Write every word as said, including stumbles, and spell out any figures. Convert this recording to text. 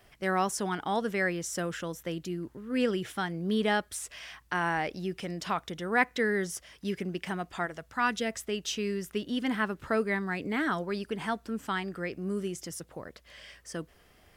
They're also on all the various socials. They do really fun meetups. Uh, you can talk to directors. You can become a part of the projects they choose. They even have a program right now where you can help them find great movies to support. So